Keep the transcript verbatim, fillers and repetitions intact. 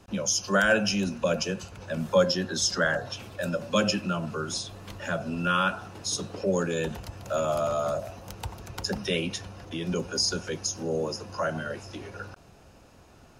you know, strategy is budget and budget is strategy. And the budget numbers have not supported, uh, to date, the Indo-Pacific's role as the primary theater.